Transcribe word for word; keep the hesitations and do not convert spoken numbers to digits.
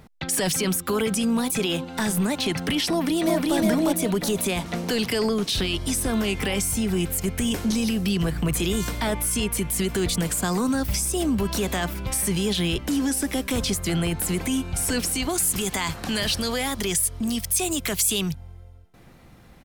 Совсем скоро День матери, а значит, пришло время, время подумать время. о букете. Только лучшие и самые красивые цветы для любимых матерей от сети цветочных салонов «семь букетов». Свежие и высококачественные цветы со всего света. Наш новый адрес – Нефтяников семь.